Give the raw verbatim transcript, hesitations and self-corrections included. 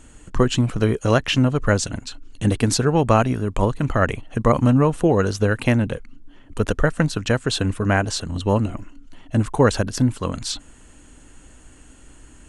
approaching for the election of a president, and a considerable body of the Republican Party had brought Monroe forward as their candidate. But the preference of Jefferson for Madison was well known, and of course had its influence.